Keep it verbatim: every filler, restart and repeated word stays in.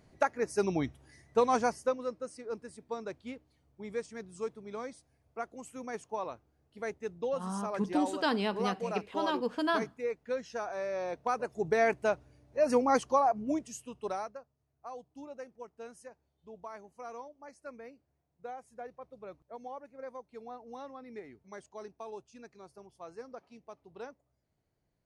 está crescendo muito. Então nós já estamos antecipando aqui um investimento de dezoito milhões para construir uma escola que vai ter doze 아, salas de aula, laboratório, vai ter cancha, é, quadra coberta, quer dizer, uma escola muito estruturada, à altura da importância do bairro Frarão, mas também da cidade de Pato Branco. É uma obra que vai levar o quê? Um, um ano, um ano e meio. Uma escola em Palotina que nós estamos fazendo aqui em Pato Branco,